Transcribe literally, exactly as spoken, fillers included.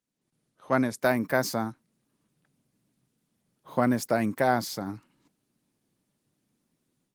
Juan está en casa. Juan está en casa.